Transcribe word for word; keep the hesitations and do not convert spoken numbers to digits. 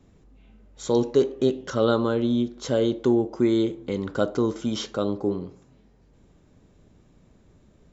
Salted Egg Calamari Chai Tow Kuay and Cuttlefish Kang Kong